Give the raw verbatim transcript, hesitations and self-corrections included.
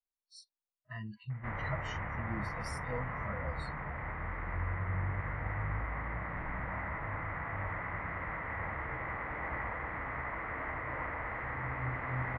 and can be captured with the use of skill photos.